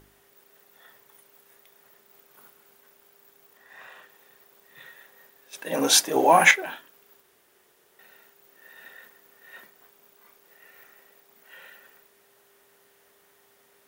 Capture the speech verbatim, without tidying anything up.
Stainless steel washer.